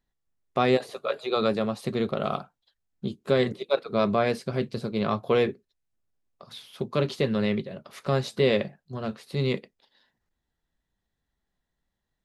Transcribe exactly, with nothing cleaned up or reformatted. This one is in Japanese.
バイアスとか自我が邪魔してくるから、一回自我とかバイアスが入った時に、あ、これ、あそっから来てんのね、みたいな。俯瞰して、もうなんか普通に